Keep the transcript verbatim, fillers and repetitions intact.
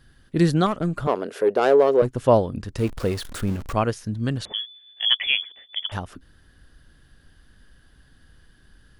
It is not uncommon for a dialogue like the following to take place between a Protestant minister and a Catholic.